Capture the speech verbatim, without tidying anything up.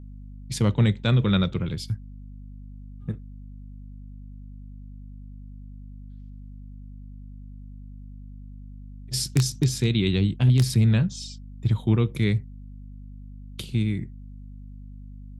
y se va conectando con la naturaleza. Es, es, es seria y hay, hay escenas, te lo juro que, que